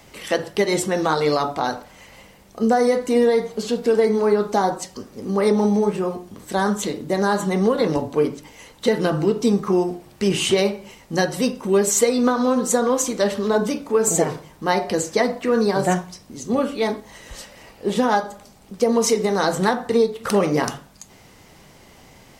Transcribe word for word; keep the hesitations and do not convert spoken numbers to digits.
kad, kada sme mali lapát. Onda je ti, su tu reći moj otac, mojemu mužu Franci, da nas ne moramo pojeti. Ker na butinku piše, na dvi kurse imamo zanositi, daš na dvi kurse. Da. Majka s ťaťom, ja da. s mužem. Žad, ćemo se da nas naprijed konja.